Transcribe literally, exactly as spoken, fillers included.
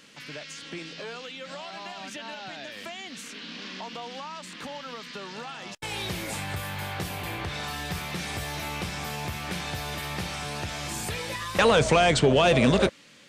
After that spin earlier on, oh, and now he's no. ended up in the fence on the last corner of the race. Yellow flags were waving, and look at